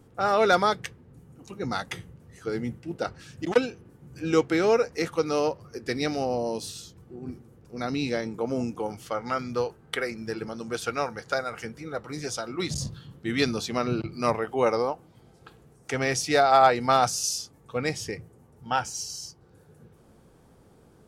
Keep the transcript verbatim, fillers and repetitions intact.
Ah, hola Mac. ¿Por qué Mac? Hijo de mi puta. Igual lo peor es cuando teníamos un, una amiga en común con Fernando Kreindl, le mando un beso enorme. Está en Argentina, en la provincia de San Luis, viviendo, si mal no recuerdo. Que me decía, ay, más, con ese, más.